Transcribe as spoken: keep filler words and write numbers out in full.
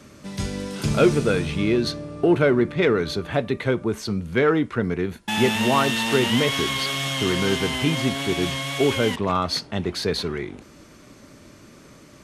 Over those years, auto repairers have had to cope with some very primitive yet widespread methods to remove adhesive-fitted auto glass and accessory.